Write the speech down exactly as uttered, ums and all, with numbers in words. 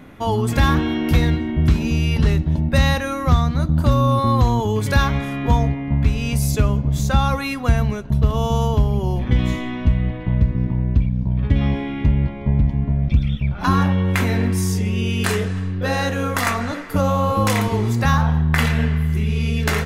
I can feel it better on the coast. I won't be so sorry when we're close. I can see it better on the coast. I can feel it